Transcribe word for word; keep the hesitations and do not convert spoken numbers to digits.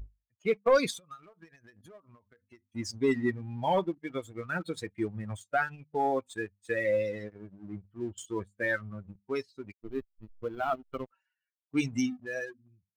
Che poi sono all'ordine del giorno perché ti svegli in un modo piuttosto che un altro, sei più o meno stanco, c'è, c'è l'influsso esterno di questo, di quello, di quell'altro, quindi eh,